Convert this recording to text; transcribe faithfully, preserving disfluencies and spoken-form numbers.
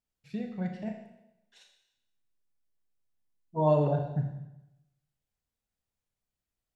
Fia, como é que é? Bola.